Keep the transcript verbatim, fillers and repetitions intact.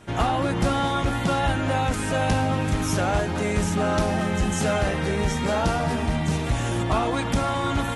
Are we gonna find ourselves inside these lines, inside these lines? Are we gonna